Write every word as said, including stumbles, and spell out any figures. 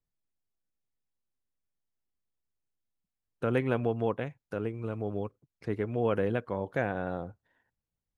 Tờ Linh là mùa một đấy, Tờ Linh là mùa một. Thì cái mùa đấy là có cả